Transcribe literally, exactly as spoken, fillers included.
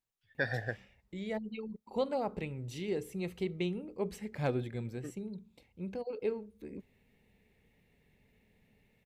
E aí, eu, quando eu aprendi, assim, eu fiquei bem obcecado, digamos assim. Então, eu